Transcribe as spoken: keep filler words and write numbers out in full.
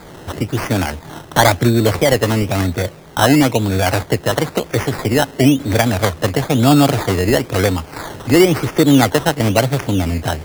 constitucional para privilegiar económicamente a una comunidad respecto al resto, eso sería un gran error, porque eso no nos resolvería el problema. Yo voy a insistir en una cosa que me parece fundamental.